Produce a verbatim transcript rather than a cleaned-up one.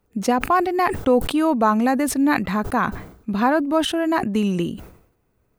Japan ᱨᱮᱱᱟᱜ Tokyo, Bangladesh ᱨᱮᱱᱟᱜ ᱰᱷᱟᱠᱟ, ᱵᱷᱟᱨᱚᱛᱵᱚᱨᱥᱚ ᱨᱮᱱᱟᱜ ᱫᱤᱞᱞᱤ᱾